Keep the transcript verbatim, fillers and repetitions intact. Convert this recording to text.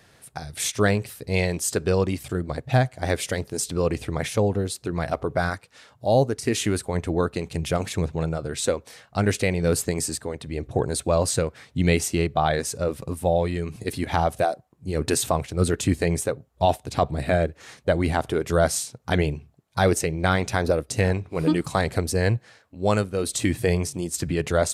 I have strength and stability through my pec. I have strength and stability through my shoulders, through my upper back. All the tissue is going to work in conjunction with one another. So understanding those things is going to be important as well. So you may see a bias of volume if you have that, you know, dysfunction. Those are two things that off the top of my head that we have to address. I mean, I would say nine times out of ten, when a new client comes in, one of those two things needs to be addressed